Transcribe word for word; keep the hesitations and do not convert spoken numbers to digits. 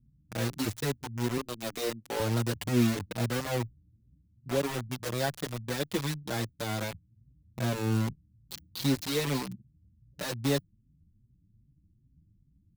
Uh, you said to be reading again for another two years. I don't know what will be the reaction of the activist like Sarah. Um, she's really uh,